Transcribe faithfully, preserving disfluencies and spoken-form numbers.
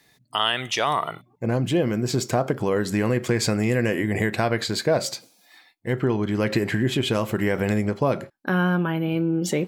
I'm John. And I'm Jim, and this is Topic Lords, the only place on the internet you can hear topics discussed. April, would you like to introduce yourself, or do you have anything to plug? Uh, my name's April.